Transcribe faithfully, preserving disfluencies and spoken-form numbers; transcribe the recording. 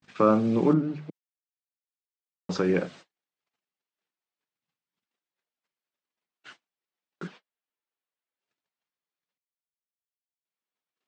فنقول سيئة.